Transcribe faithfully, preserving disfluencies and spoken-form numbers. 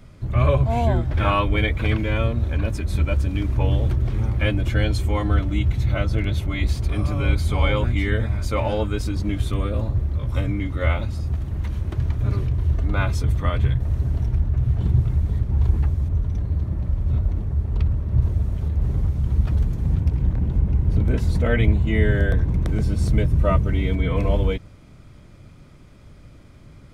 Oh, oh. shoot. Uh, when it came down, and that's it. So that's a new pole. Yeah. And the transformer leaked hazardous waste into oh, the soil oh, here. Bad. So yeah. all of this is new soil oh. and new grass. That's a massive project. So this starting here, this is Smith property, and we own all the way